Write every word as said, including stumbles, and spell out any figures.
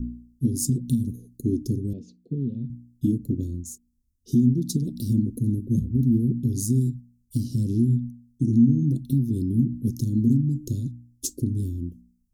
ese arukukwita rwa square yo kubanza hindukira aha mukono gwa buryo oze ahari Lumumba Avenue otambure mita kikumi.